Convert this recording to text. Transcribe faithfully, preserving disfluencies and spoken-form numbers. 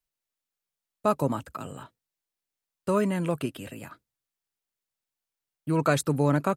Pakomatkalla. Toinen Loki-kirja. Julkaistu vuonna